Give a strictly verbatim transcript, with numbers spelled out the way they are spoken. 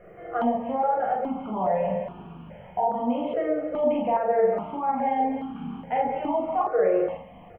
on the throne of his glory. All the nations will be gathered before him, and he will separate